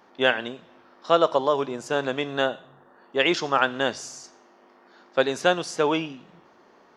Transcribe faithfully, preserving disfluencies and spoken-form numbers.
يعني خلق الله الإنسان منا يعيش مع الناس، فالإنسان السوي